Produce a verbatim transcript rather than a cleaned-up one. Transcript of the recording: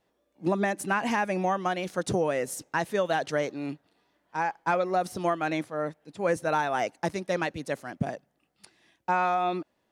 laments not having more money for toys. I feel that, Drayton. I, I would love some more money for the toys that I like. I think they might be different, but... Um,